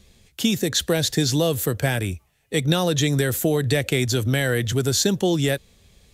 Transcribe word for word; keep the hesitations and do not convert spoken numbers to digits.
Keith expressed his love for Patty, acknowledging their four decades of marriage with a simple yet